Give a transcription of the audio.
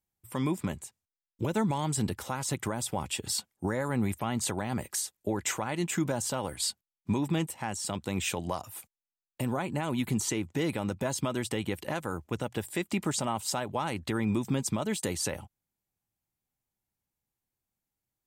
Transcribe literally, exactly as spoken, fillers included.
from Movement. Whether mom's into classic dress watches, rare and refined ceramics, or tried and true bestsellers, Movement has something she'll love. And right now you can save big on the best Mother's Day gift ever with up to fifty percent off site-wide during Movement's Mother's Day sale.